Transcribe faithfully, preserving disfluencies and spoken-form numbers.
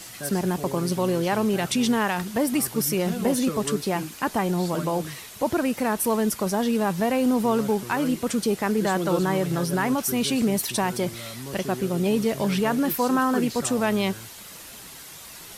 Smer napokon zvolil Jaromíra Čižnára bez diskusie, bez vypočutia a tajnou voľbou. Poprvýkrát Slovensko zažíva verejnú voľbu aj vypočutie kandidátov na jedno z najmocnejších miest v štáte. Prekvapivo nejde o žiadne formálne vypočúvanie.